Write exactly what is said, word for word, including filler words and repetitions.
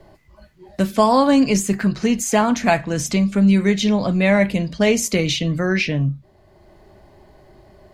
The following is the complete soundtrack listing from the original American PlayStation version.